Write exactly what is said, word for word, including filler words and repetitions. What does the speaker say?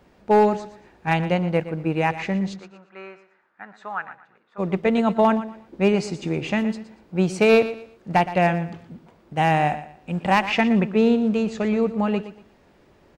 pores, and then there could be reactions taking place and so on actually. So depending upon various situations, we say that um, the interaction between the solute molecule